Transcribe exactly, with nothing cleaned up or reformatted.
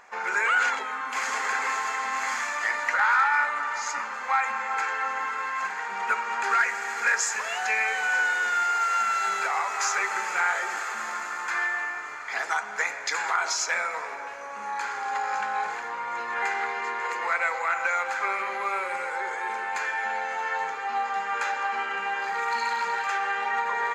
Blue and clouds of white, the bright blessed day, dark sacred night, and I think to myself, what a wonderful world.